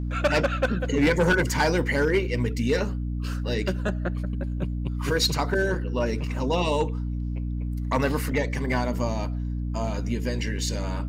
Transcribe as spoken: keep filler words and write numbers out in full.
Have you ever heard of Tyler Perry and Medea? Like Chris Tucker? Like, hello. I'll never forget coming out of uh, uh, the Avengers uh,